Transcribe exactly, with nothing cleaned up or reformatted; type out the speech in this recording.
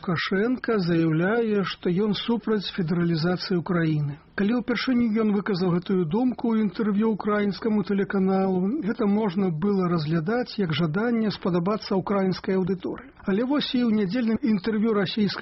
Лукашенко заяўляе, што ён супраць федэралізацыі Украіны. Калі ўпершыню ён выказаў гэтую думку ў інтэрв'ю украінскаму тэлеканалу, гэта можна было разглядаць як жаданне спадабацца украінскай аўдыторыі. Але вось і ў нядзельным інтэрв'ю расійскай